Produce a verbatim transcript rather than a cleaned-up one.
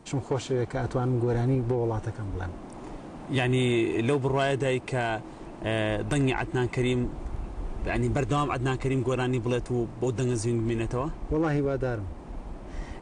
شم خوش كأتوان جوراني بولاتك كملان يعني لو بالرواية دايك ضني عدنان كريم يعني بردوام عدنان كريم جوراني بلاتو بودن زين منتوا والله بادارم